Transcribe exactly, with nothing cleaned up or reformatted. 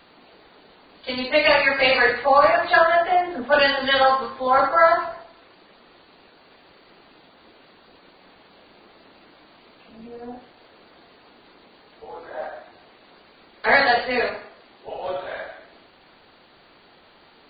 Can you pick out your favorite toy of Jonathan's and put it in the middle of the floor for us? Can you do that? What was that? I heard that too.